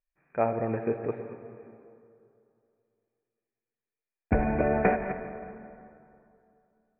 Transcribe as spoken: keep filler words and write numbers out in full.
Cabrones estos.